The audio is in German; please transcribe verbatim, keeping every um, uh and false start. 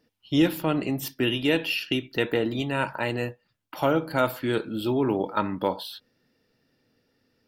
Hiervon inspiriert schrieb der Berliner eine „Polka für Solo-Amboss“.